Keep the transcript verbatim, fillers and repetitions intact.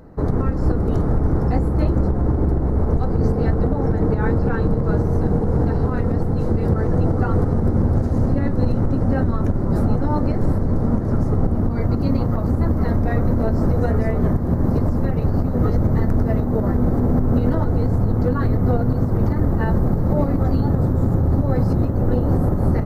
parts of the estate. Obviously at the moment they are dry because uh, the harvesting, they were picked up. We are going to pick them up in August or beginning of September because the weather is very humid and very warm. In August, in July and August, we can have forty, forty degrees Celsius.